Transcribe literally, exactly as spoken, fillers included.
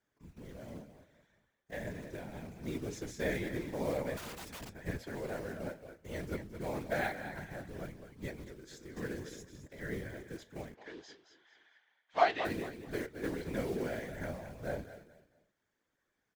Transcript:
you know. And uh, needless to say, he didn't blow up hits or whatever, but he ends up going back, and I had to like get into the stewardess area at this point, because if I didn't, there, there was no way in hell that